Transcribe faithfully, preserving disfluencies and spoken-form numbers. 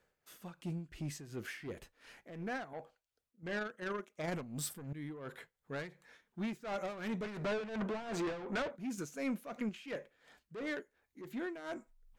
fucking pieces of shit. And now, Mayor Eric Adams from New York, right? We thought, oh, anybody's better than de Blasio. Nope, he's the same fucking shit. They're, if you're not